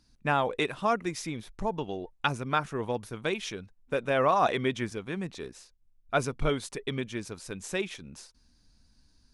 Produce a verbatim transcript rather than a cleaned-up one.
Now, it hardly seems probable, as a matter of observation, that there are images of images, as opposed to images of sensations.